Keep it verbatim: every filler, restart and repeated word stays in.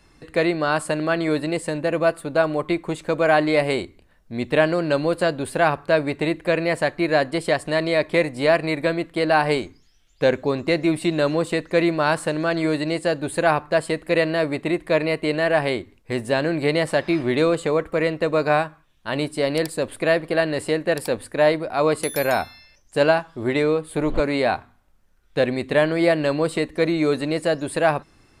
शेतकरी महासन्मान योजनेसंदर्भात सुद्धा मोठी खुशखबर आली आहे। मित्रांनो, नमोचा दुसरा हप्ता वितरित करण्यासाठी राज्य शासनाने अखेर जी आर निर्गमित केला आहे। तर कोणत्या दिवशी नमो शेतकरी महासन्मान योजनेचा दुसरा हप्ता शेतकऱ्यांना वितरित करण्यात येणार आहे हे जाणून घेण्यासाठी व्हिडिओ शेवटपर्यंत बघा आणि चॅनल सबस्क्राइब केला नसेल तर सबस्क्राइब अवश्य करा। चला व्हिडिओ सुरू करूया। तर मित्रांनो, या नमो शेतकरी योजनेचा दुसरा हप्ता